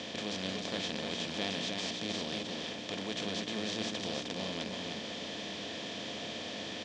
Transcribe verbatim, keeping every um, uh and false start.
It was an impression which vanished speedily, but which was irresistible at the moment.